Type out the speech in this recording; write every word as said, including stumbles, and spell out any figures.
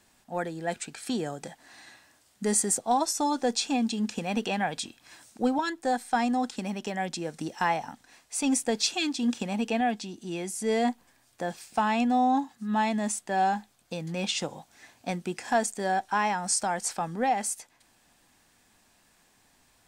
or the electric field. This is also the change in kinetic energy. We want the final kinetic energy of the ion. Since the change in kinetic energy is uh, the final minus the initial, and because the ion starts from rest,